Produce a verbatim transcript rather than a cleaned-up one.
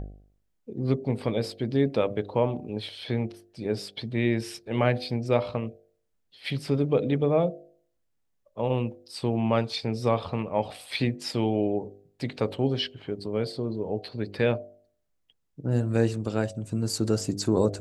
Lücken von S P D da bekommen. Und ich finde, die S P D ist in manchen Sachen viel zu liber liberal und zu manchen Sachen auch viel zu diktatorisch geführt, so weißt du, so autoritär. In welchen Bereichen findest du, dass sie zu